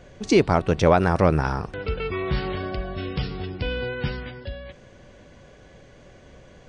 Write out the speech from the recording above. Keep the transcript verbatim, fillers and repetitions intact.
जी भारतो जेवाना रोना